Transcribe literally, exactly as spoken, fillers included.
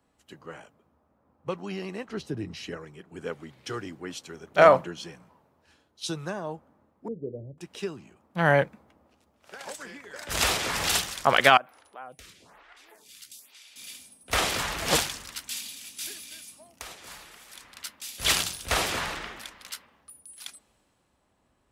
to grab. But we ain't interested in sharing it with every dirty waster that oh. wanders in. So now, we're gonna have to kill you. Alright. Over here. Oh my god. Loud.